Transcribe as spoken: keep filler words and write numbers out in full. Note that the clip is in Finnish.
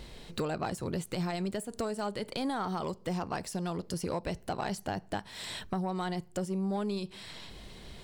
tulevaisuudessa tehdä ja mitä sä toisaalta et enää halua tehdä, vaikka se on ollut tosi opettavaista. Että mä huomaan, että tosi moni